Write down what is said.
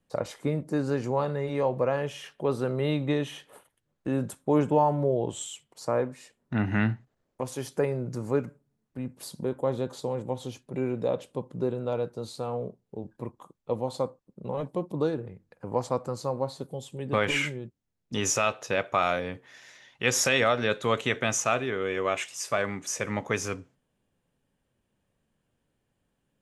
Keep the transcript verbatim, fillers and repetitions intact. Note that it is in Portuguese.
Às quintas, a Joana ia ao branche com as amigas eh, depois do almoço, percebes? Uhum. Vocês têm de ver e perceber quais é que são as vossas prioridades para poderem dar atenção, ou porque a vossa, não é para poderem, a vossa atenção vai ser consumida pelo Pois, miúdo. exato, é pá. Eu eu sei, olha, estou aqui a pensar, eu, eu acho que isso vai ser uma coisa